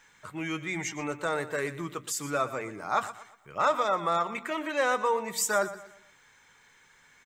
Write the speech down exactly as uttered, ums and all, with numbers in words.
אנחנו יודעים שהוא נתן את העדות הפסולה ואילך, ורבא אמר מכאן ולהבא הוא נפסל.